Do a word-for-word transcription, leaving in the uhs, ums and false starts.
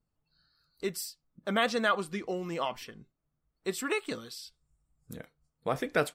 It's, imagine that was the only option. It's ridiculous. Yeah. Well, I think that's